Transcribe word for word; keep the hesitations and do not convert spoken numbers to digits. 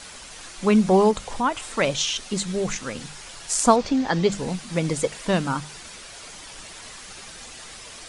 When boiled quite fresh is watery. Salting a little renders it firmer.